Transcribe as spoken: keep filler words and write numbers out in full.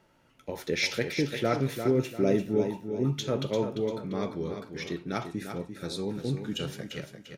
Auf der Strecke Klagenfurt–Freiburg–Unterdrauburg–Marburg besteht nach wie vor Personen- und Güterverkehr.